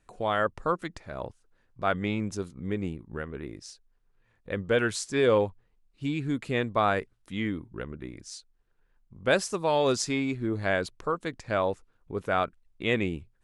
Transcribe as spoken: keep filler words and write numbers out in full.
acquire perfect health by means of many remedies. And better still, he who can by few remedies. Best of all is he who has perfect health without any